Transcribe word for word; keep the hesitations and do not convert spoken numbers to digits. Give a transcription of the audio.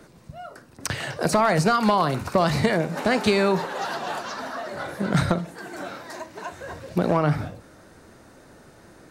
That's all right. It's not mine, but thank you. Might want to